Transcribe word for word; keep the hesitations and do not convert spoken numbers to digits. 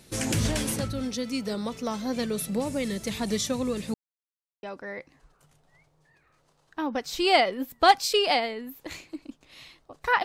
جلسة جديدة مطلع هذا الأسبوع بين اتحاد الشغل والحكومة. Yogurt. Oh, but she is. But she is.